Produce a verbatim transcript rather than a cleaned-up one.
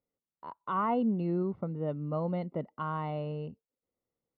I I knew from the moment that I